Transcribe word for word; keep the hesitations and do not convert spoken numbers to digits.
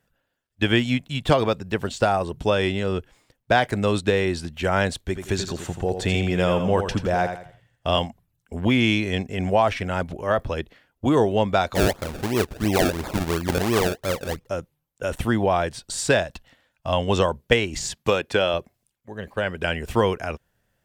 you you talk about the different styles of play. You know, back in those days, the Giants, big, big physical, physical football team, you know, more, more two back. back. Um, we in, in Washington, I, where I played, we were one back all country. We were three wide receiver. You know, we were a, a, a three wides set um, was our base, but uh, we're going to cram it down your throat out of